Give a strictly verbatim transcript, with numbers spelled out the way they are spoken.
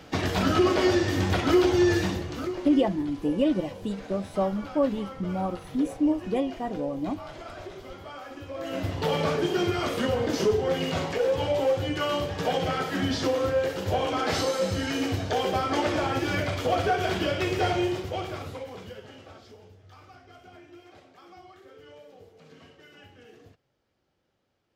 El diamante y el grafito son polimorfismos del carbono.